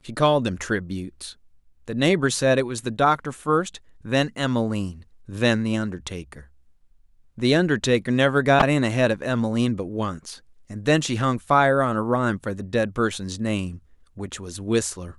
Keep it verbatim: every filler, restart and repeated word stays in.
She called them tributes. The neighbor said it was the doctor first, then Emmeline, then the undertaker. The undertaker never got in ahead of Emmeline but once, and then she hung fire on a rhyme for the dead person's name, which was Whistler.